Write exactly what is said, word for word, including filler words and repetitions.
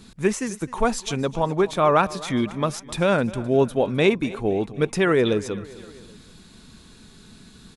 This is the question upon which our attitude must turn towards what may be called materialism.